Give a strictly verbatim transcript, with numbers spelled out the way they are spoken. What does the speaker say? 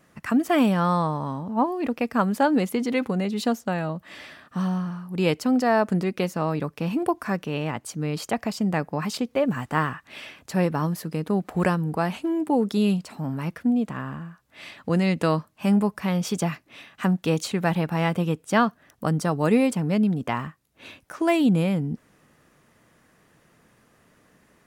감사해요. 어우, 이렇게 감사한 메시지를 보내주셨어요. 아, 우리 애청자분들께서 이렇게 행복하게 아침을 시작하신다고 하실 때마다 저의 마음속에도 보람과 행복이 정말 큽니다. 오늘도 행복한 시작 함께 출발해 봐야 되겠죠? 먼저 월요일 장면입니다. 클레이는